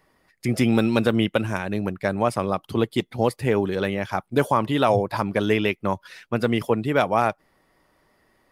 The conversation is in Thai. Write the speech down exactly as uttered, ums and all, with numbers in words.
จริงๆมันมันจะมีปัญหาหนึ่งเหมือนกันว่าสำหรับธุรกิจโฮสเทลหรืออะไรเงี้ยครับด้วยความที่เราทำกันเล็กๆเนาะมันจะมีคนที่แบบว่า